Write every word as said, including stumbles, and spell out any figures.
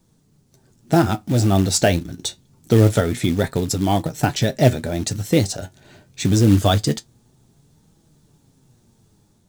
That was an understatement. There are very few records of Margaret Thatcher ever going to the theatre. She was invited